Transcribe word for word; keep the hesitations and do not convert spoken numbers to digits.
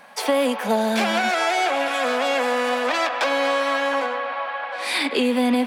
fake love. Even if